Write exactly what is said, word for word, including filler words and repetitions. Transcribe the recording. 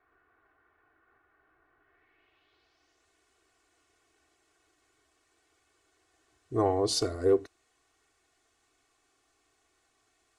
Nossa, eu